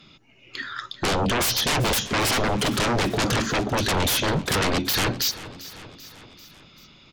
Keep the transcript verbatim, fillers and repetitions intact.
La indústria disposa d'un total de quatre focus d'emissió realitzats